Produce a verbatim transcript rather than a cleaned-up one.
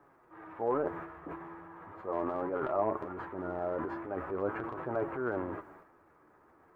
for it. So now we got it out, we're just going to disconnect the electrical connector and